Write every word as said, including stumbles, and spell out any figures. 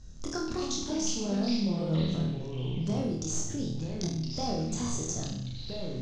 The Comprachicos were, moreover, very discreet and very taciturn.